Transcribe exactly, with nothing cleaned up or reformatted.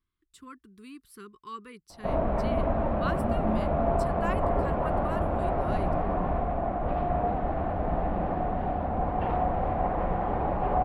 छोट द्वीप सभ अबैत छै जे वास्तवमे छताइत खरपतवार होइत अछि।